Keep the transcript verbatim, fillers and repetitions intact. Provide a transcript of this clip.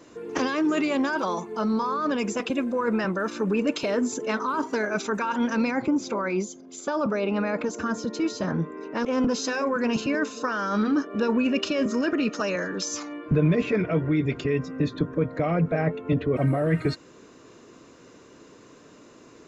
And I'm Lydia Nuttall, a mom and executive board member for We the Kids and author of Forgotten American Stories, Celebrating America's Constitution. And in the show, we're going to hear from the We the Kids Liberty Players. The mission of We the Kids is to put God back into America's